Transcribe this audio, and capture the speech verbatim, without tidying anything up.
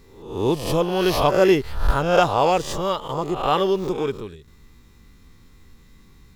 রোদ ঝলমলে সকালে ঠান্ডা হাওয়ার ছোঁয়া আমাকে প্রাণবন্ত করে তোলে।